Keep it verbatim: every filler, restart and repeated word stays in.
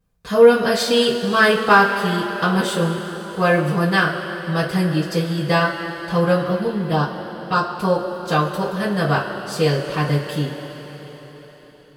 ꯊꯧꯔꯝ ꯑꯁꯤ ꯃꯥꯏ ꯄꯥꯛꯈꯤ ꯑꯃꯁꯨꯡ ꯀ꯭ꯋꯔꯚꯣꯅ ꯃꯊꯪꯒꯤ ꯆꯍꯤꯗ ꯊꯧꯔꯝ ꯑꯍꯨꯝꯗ ꯄꯥꯛꯊꯣꯛ ꯆꯥꯎꯊꯣꯛꯍꯟꯅꯕ ꯁꯦꯜ ꯊꯥꯗꯈꯤ꯫